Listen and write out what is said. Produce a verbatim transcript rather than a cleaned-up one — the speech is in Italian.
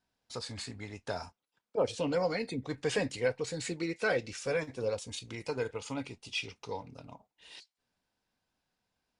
questa sensibilità. Però ci sono dei momenti in cui presenti che la tua sensibilità è differente dalla sensibilità delle persone che ti circondano.